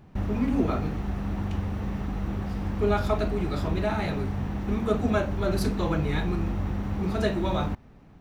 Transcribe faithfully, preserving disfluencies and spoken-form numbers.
กูไม่ถูกอ่ะมึงกูรักเขาแต่กูอยู่กับเขาไม่ได้อ่ะมึงมึงกูมามารู้สึกตัววันนี้มึงมึงเข้าใจกูป่าววะ